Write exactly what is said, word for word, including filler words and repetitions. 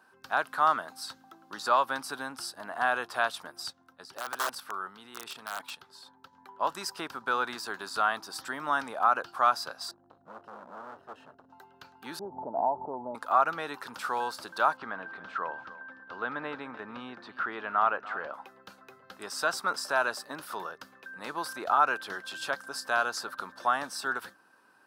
Add comments, resolve incidents, and add attachments as evidence for remediation actions. All these capabilities are designed to streamline the audit process, making it more efficient. Users can also link automated controls to documented control, eliminating the need to create an audit trail. The Assessment Status Infolet enables the auditor to check the status of compliance certification